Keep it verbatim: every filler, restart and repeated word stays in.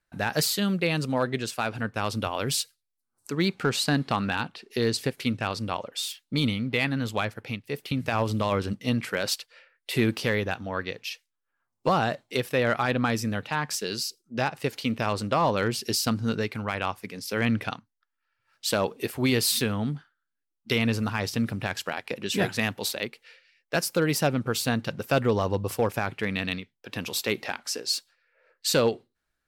That assumed Dan's mortgage is five hundred thousand dollars. three percent on that is fifteen thousand dollars, meaning Dan and his wife are paying fifteen thousand dollars in interest to carry that mortgage. But if they are itemizing their taxes, that fifteen thousand dollars is something that they can write off against their income. So if we assume Dan is in the highest income tax bracket, just for yeah. example's sake, that's thirty-seven percent at the federal level before factoring in any potential state taxes. So